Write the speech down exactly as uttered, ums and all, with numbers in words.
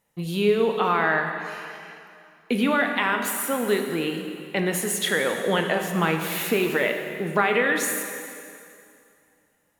You are you are absolutely, and this is true, one of my favorite writers,